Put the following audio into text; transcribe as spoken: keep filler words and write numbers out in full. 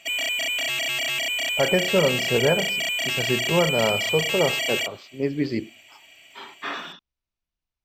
Aquests solen ser verds i se situen a sota dels pètals, més visibles.